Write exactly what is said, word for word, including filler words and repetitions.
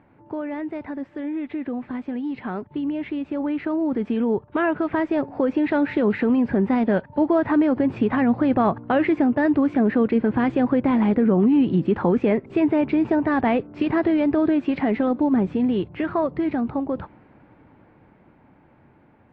果然，在他的私人日志中发现了异常，里面是一些微生物的记录。马尔科发现火星上是有生命存在的，不过他没有跟其他人汇报，而是想单独享受这份发现会带来的荣誉以及头衔。现在真相大白，其他队员都对其产生了不满心理。之后，队长通过